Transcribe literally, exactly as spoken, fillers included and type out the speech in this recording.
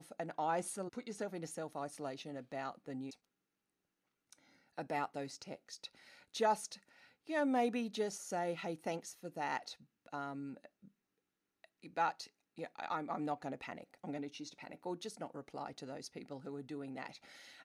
and isolate, put yourself into self-isolation about the news, about those texts. Just, you know, maybe just say, hey, thanks for that. Um, but yeah, I'm, I'm not going to panic. I'm going to choose to panic, or just not reply to those people who are doing that.